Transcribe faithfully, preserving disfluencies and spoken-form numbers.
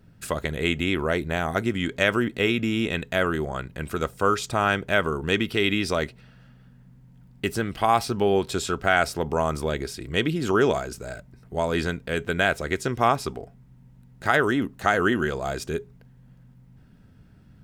fucking A D right now. I'll give you every A D and everyone. And for the first time ever, maybe K D's like, it's impossible to surpass LeBron's legacy. Maybe he's realized that while he's in, at the Nets. Like, it's impossible. Kyrie, Kyrie realized it.